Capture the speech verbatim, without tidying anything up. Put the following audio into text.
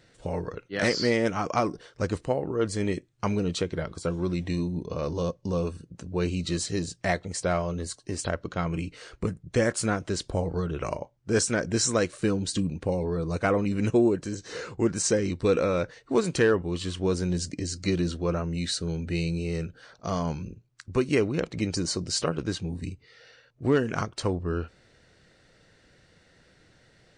Paul Rudd. Yes. Ant-Man, I, I like if Paul Rudd's in it, I'm gonna check it out because I really do uh, love love the way he just his acting style and his his type of comedy. But that's not this Paul Rudd at all. That's not. This is like film student Paul Rudd. Like I don't even know what to what to say. But uh, it wasn't terrible. It just wasn't as as good as what I'm used to him being in. Um, but yeah, we have to get into this. So the start of this movie, we're in October.